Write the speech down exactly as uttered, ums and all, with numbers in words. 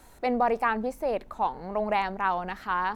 เป็นบริการพิเศษของโรงแรมเรานะคะ